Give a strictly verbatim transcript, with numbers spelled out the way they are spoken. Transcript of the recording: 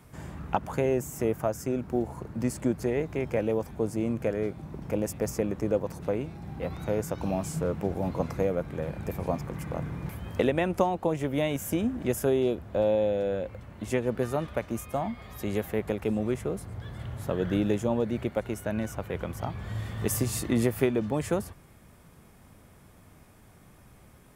Après, c'est facile pour discuter que, quelle est votre cuisine, quelle est, quelle est la spécialité de votre pays. Et après, ça commence pour rencontrer avec les différences culturelles. Et en même temps, quand je viens ici, je, suis, euh, je représente le Pakistan. Si je fais quelques mauvaises choses, ça veut dire, les gens vont dire que les Pakistanais, ça fait comme ça. Et si je fais les bonnes choses,